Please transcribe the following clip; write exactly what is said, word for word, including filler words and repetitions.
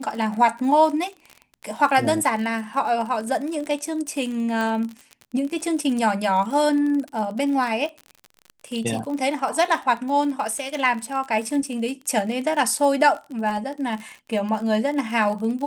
gọi là hoạt ngôn ấy, hoặc là đơn giản là họ họ dẫn những cái chương trình ờ, những cái chương trình nhỏ nhỏ hơn ở bên ngoài ấy, thì chị yeah. cũng thấy là họ rất là hoạt ngôn, họ sẽ làm cho cái chương trình đấy trở nên rất là sôi động và rất là kiểu mọi người rất là hào hứng